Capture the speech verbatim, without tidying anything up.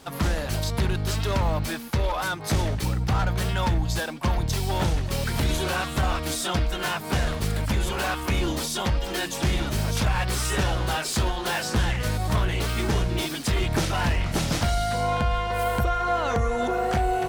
I stood at the door before I'm told, but a part of me knows that I'm growing too old. Confused what I thought was something I felt, confused what I feel was something that's real. I tried to sell my soul last night, funny, he wouldn't even take a bite. Far away